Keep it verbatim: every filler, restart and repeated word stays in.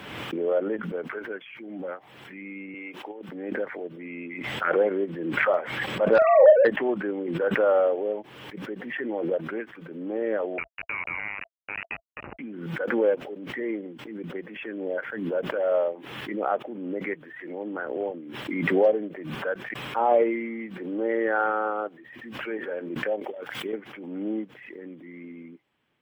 Alex Professor Shumba, the coordinator for the Harare Region Trust. But uh, I told him that, uh, well, the petition was addressed to the mayor. That were contained in the petition were such that, uh, you know, I couldn't make a decision on my own. It warranted that I, the mayor, the city treasurer, and the town clerk have to meet and the